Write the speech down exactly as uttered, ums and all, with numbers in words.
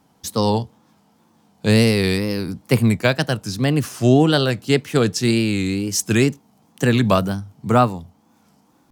Στο ε, τεχνικά καταρτισμένη full, αλλά και πιο έτσι street, τρελή μπάντα. Μπράβο.